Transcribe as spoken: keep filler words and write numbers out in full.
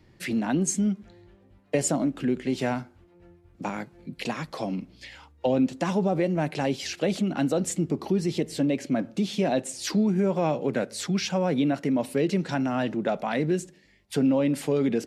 Finanzen besser und glücklicher klarkommen. Und darüber werden wir gleich sprechen. Ansonsten begrüße ich jetzt zunächst mal dich hier als Zuhörer oder Zuschauer, je nachdem auf welchem Kanal du dabei bist, zur neuen Folge des